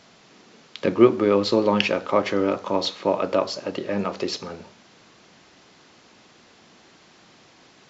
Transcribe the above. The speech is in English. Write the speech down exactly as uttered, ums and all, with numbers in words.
The group will also launch a cultural course for adults at the end of this month.